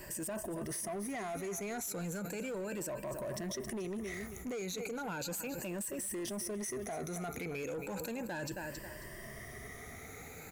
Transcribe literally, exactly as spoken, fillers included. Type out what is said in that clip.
Esses acordos são viáveis em ações anteriores ao pacote anticrime, desde que não haja sentença e sejam solicitados na primeira oportunidade.